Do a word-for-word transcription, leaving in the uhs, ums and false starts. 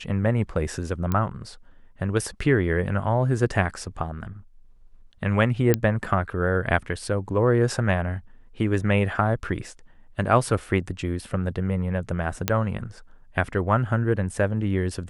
in many places of the mountains, and was superior in all his attacks upon them. And when he had been conqueror after so glorious a manner, he was made high priest, and also freed the Jews from the dominion of the Macedonians, after one hundred and seventy years of